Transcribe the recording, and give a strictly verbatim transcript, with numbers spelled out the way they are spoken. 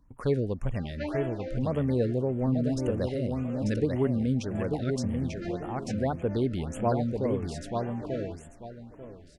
cradle to put him in. Cradle to put Mother made a little warm nest of the hay, and the big wooden manger where the oxen manger where the oxen wrapped the baby in swaddling clothes. Swaddling clothes.